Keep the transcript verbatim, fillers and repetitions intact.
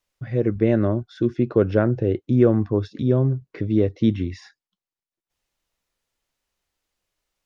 Herbeno, sufikoĝante iom post iom, kvietiĝis.